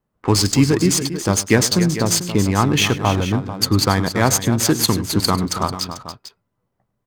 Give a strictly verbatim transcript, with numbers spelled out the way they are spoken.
Positiver ist, dass gestern das kenianische Parlament zu seiner ersten Sitzung zusammentrat.